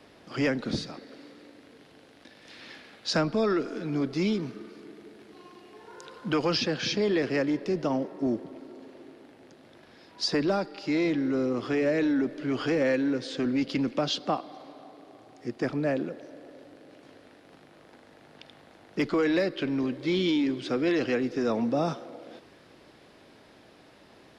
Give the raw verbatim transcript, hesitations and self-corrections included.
Rien que ça. Saint Paul nous dit de rechercher les réalités d'en haut. C'est là qu'est le réel le plus réel, celui qui ne passe pas, éternel. Et Coëlette nous dit, vous savez, les réalités d'en bas,